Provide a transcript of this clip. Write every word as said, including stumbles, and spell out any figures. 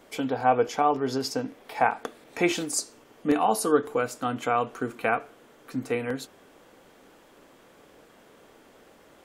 to have a child-resistant cap. Patients may also request non-child-proof cap containers.